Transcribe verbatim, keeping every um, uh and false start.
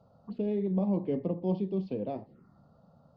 No sé bajo qué propósito será.